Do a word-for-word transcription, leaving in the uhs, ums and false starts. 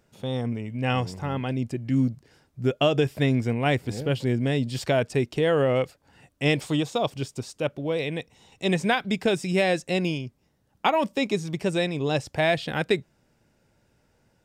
family. Now it's time I need to do the other things in life, especially yeah. as man, you just got to take care of. And for yourself, just to step away. And, it, and it's not because he has any, I don't think it's because of any less passion. I think